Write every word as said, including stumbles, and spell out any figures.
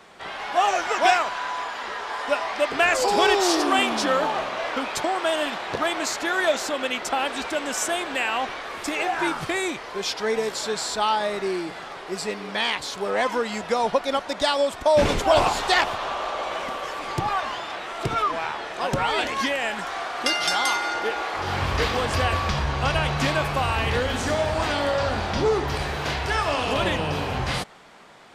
Oh, look out! The, the masked hooded stranger who tormented Rey Mysterio so many times has done the same now to M V P. The Straight Edge Society is in mass wherever you go, hooking up the gallows pole, the twelfth step. One, two. Wow. All right. Again. Good job. It, it was that unidentified. Here's your winner, Luke Gallows.